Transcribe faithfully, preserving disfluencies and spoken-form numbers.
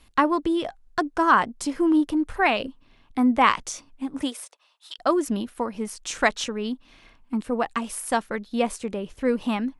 I will be a god to whom he can pray, and that, at least, he owes me for his treachery, and for what I suffered yesterday through him.